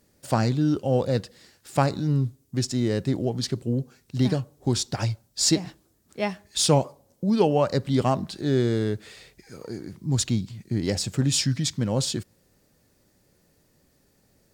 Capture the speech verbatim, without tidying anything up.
fejlede, og at fejlen, hvis det er det ord, vi skal bruge, ligger ja. hos dig selv. Ja. Ja. Så udover at blive ramt, øh, øh, måske, øh, ja selvfølgelig psykisk, men også